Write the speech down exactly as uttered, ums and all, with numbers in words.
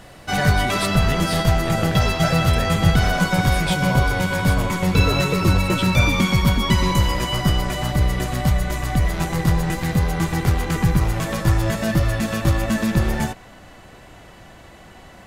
Kijk je eens naar links en dan ben je bijna tegen de televisiemotor van de radio of is het daar?